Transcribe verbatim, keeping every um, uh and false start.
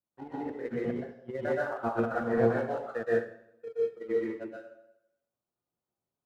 quiera hablar de